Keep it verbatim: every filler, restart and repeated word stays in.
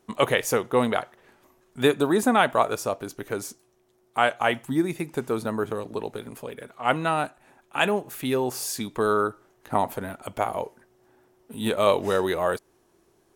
Okay, so going back. The the reason I brought this up is because I, I really think that those numbers are a little bit inflated. I'm not, I don't feel super confident about uh, where we are.